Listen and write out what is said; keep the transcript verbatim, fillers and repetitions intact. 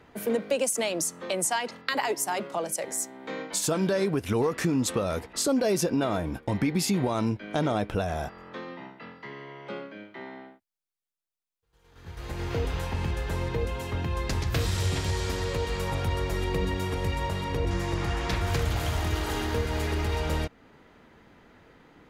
From the biggest names inside and outside politics. Sunday with Laura Kuenssberg. Sundays at nine on B B C One and iPlayer.